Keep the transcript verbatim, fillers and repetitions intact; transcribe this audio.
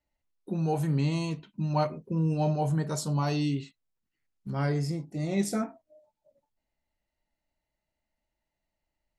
com movimento, com uma, com uma movimentação mais, mais intensa.